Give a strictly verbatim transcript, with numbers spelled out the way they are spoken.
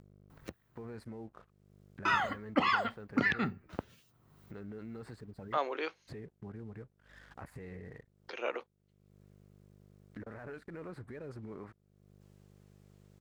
Pobre Smoke, lamentablemente ya no está entrenando. No, no, no sé si lo sabía. Ah, murió. Sí, murió, murió. Hace... Qué raro. Lo raro es que no lo supieras.